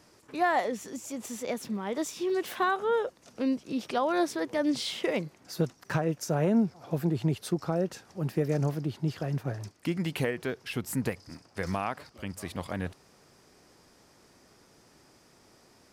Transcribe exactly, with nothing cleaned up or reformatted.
Ja, es ist jetzt das erste Mal, dass ich hier mitfahre und ich glaube, das wird ganz schön. Es wird kalt sein, hoffentlich nicht zu kalt und wir werden hoffentlich nicht reinfallen. Gegen die Kälte schützen Decken. Wer mag, bringt sich noch eine